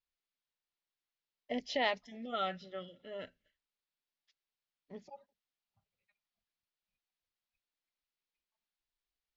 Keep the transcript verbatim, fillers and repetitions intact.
Eh certo, immagino. eh. Infatti-